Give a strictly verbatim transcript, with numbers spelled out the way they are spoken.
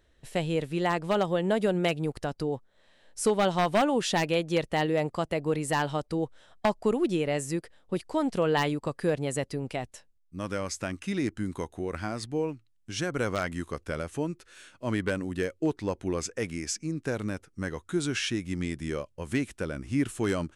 fehér világ valahol nagyon megnyugtató. Szóval, ha a valóság egyértelműen kategorizálható, akkor úgy érezzük, hogy kontrolláljuk a környezetünket. Na de aztán kilépünk a kórházból, zsebre vágjuk a telefont, amiben ugye ott lapul az egész internet, meg a közösségi média, a végtelen hírfolyam,